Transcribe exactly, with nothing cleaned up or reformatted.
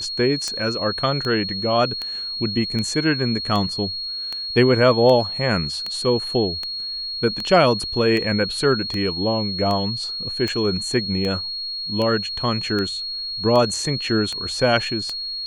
states as are contrary to God would be considered in the council, they would have all hands so full that the child's play and absurdity of long gowns, official insignia, large tonsures, broad cinctures or sashes,